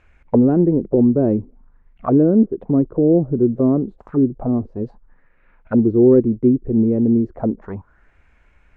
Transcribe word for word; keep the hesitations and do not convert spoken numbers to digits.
On landing at Bombay, I learned that my corps had advanced through the passes and was already deep in the enemy's country.